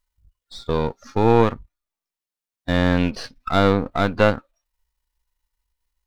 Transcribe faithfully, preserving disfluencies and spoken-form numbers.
So four, and I I that